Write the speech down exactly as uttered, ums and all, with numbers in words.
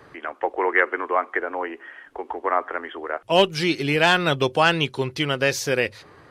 un po' quello che è avvenuto anche da noi con, con altra misura. Oggi l'Iran, dopo anni, continua ad essere